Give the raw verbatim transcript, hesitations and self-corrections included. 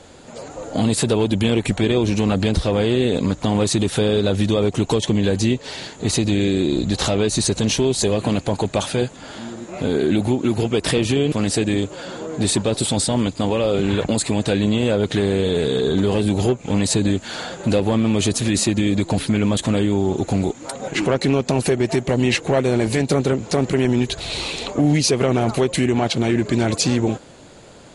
On essaie d'abord de bien récupérer. Aujourd'hui, on a bien travaillé. Maintenant, on va essayer de faire la vidéo avec le coach, comme il l'a dit. Essayer de, de travailler sur certaines choses. C'est vrai qu'on n'est pas encore parfait. Euh, le, groupe, le groupe est très jeune. On essaie de, de se battre tous ensemble. Maintenant, voilà, les onze qui vont être alignés avec les, le reste du groupe. On essaie d'avoir un même objectif, d'essayer de, de confirmer le match qu'on a eu au, au Congo. Je crois que notre temps faible était premier, je crois, dans les vingt à trente premières minutes. Où oui, c'est vrai, on a un peu tué le match, on a eu le penalty. Bon.